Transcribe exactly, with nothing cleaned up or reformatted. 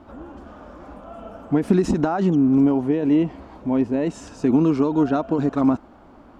Uma infelicidade, no meu ver ali, Moisés, segundo jogo já por reclamar